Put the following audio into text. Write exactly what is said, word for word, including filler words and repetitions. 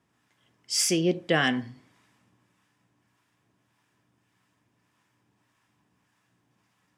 See it done.